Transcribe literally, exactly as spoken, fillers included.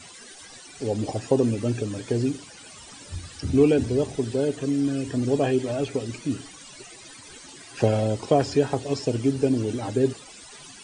ومخفضة من البنك المركزي، لولا التدخل ده كان كان الوضع هيبقى أسوأ بكتير. فقطاع السياحة اتأثر جدا، والأعداد